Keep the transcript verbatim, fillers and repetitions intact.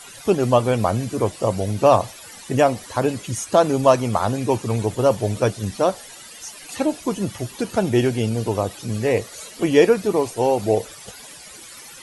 싶은 음악을 만들었다. 뭔가 그냥 다른 비슷한 음악이 많은 거 그런 것보다 뭔가 진짜 새롭고 좀 독특한 매력이 있는 것 같은데, 뭐 예를 들어서 뭐